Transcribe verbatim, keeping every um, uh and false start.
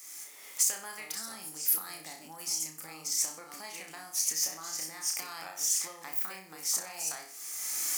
Some other time we find that moist embrace, where pleasure mounts to such immense skies, I find myself